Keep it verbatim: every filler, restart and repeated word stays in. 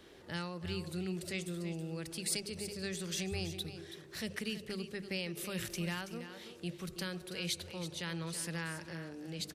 ao abrigo do número três do artigo cento e oitenta e dois do Regimento, requerido pelo P P M, foi retirado e, portanto, este ponto já não será, uh, neste